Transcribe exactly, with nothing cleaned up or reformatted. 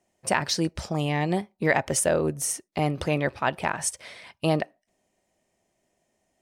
to actually plan your episodes and plan your podcast. And